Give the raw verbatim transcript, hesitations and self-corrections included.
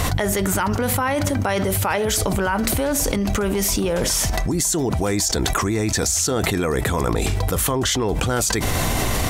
as exemplified by the fires of landfills in previous years. We sort waste and create a circular economy. The functional plastic